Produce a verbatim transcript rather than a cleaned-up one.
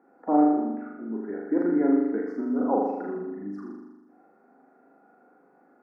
und ungefähr vierteljährlich wechselnde Ausstellungen hinzu.